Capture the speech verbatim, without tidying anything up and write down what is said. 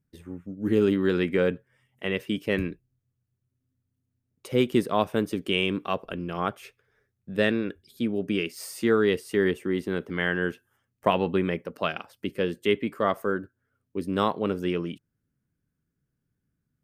is really, really good. And if he can take his offensive game up a notch, then he will be a serious, serious reason that the Mariners probably make the playoffs, because J P Crawford was not one of the elite.